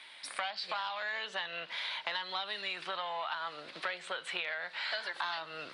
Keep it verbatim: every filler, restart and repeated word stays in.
fresh flowers, and and I'm loving these little um, bracelets here. Those are fun. Um,